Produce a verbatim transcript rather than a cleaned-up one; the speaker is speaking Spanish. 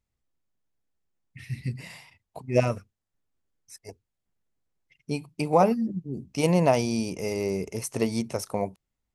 Cuidado. Sí. I- igual tienen ahí eh, estrellitas como